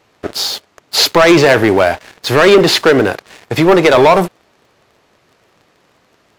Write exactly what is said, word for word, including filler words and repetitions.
It's sprays everywhere. It's very indiscriminate. If you want to get a lot of